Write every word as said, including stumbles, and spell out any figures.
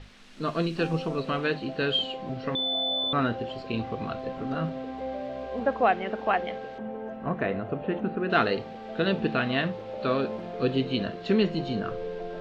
no oni też muszą rozmawiać i też muszą znane te wszystkie informacje, prawda? Dokładnie, dokładnie. Okej, okay, no to przejdźmy sobie dalej. Kolejne pytanie to o dziedzinę. Czym jest dziedzina?